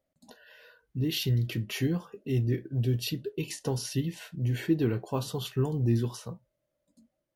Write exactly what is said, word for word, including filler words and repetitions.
L'échiniculture est de type extensif du fait de la croissance lente des oursins.